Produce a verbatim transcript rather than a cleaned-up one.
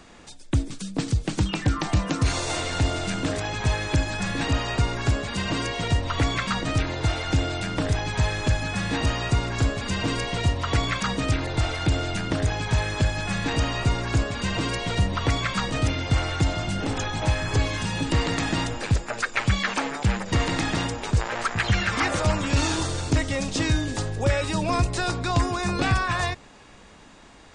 It's on you, pick and choose where you want to go in life.